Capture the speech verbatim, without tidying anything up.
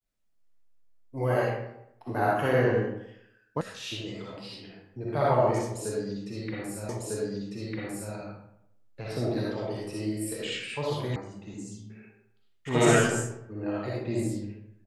Ouais, mais après, euh, moi, Chine est tranquille. Ne pas avoir de responsabilité comme ça, personne vient t'embêter. C'est- Je, je pense qu'on fait une vie paisible. Je crois que c'est ça, Ouais. c'est le bonheur, être paisible.